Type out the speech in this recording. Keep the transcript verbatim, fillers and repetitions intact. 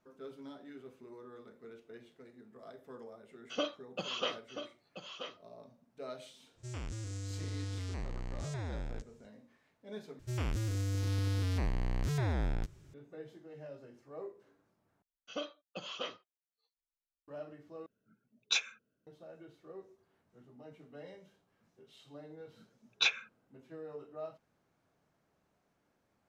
It does not use a fluid or a liquid. It's basically your dry fertilizers, krill fertilizers, uh, dust, seeds for cover crops, that type of thing. And it's a... It basically has a throat, gravity flow inside this throat. There's a bunch of veins that sling this material that drops.